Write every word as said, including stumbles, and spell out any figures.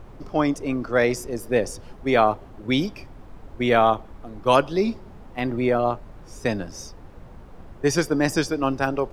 point in grace is this: we are weak, we are ungodly, and we are sinners. This is the message that Nontando